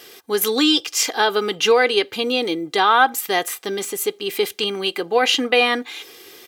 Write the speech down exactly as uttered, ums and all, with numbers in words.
was leaked of a majority opinion in Dobbs, that's the Mississippi fifteen-week abortion ban.